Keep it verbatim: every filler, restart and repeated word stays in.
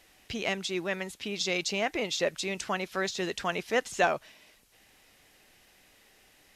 P M G Women's P G A Championship, June twenty-first to the twenty-fifth. So